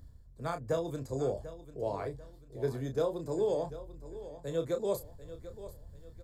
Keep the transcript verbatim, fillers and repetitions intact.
Do not delve into law. Why? Because if you delve into law, then you'll get lost.